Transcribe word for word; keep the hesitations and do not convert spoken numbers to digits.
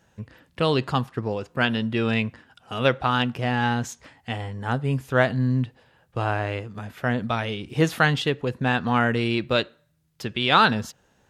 Totally comfortable with Brendan doing another podcast and not being threatened by my friend, by his friendship with Matt Marty. But to be honest,